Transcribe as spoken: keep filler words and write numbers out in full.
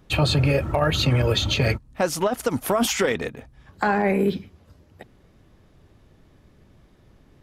supposed to get our stimulus check has left them frustrated. I